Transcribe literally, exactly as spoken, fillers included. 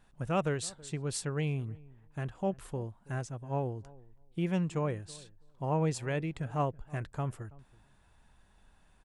With others she was serene and hopeful as of old, even joyous, always ready to help and comfort.